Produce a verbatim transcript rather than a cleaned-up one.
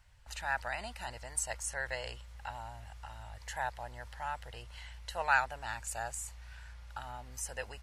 trap or any kind of insect survey uh, uh, trap on your property to allow them access um, so that we